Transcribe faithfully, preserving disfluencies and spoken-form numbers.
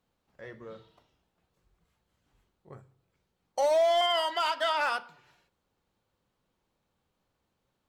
Hey, bro. What? Oh my God!